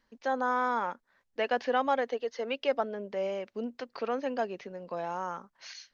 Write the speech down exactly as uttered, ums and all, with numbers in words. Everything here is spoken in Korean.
있잖아, 내가 드라마를 되게 재밌게 봤는데 문득 그런 생각이 드는 거야.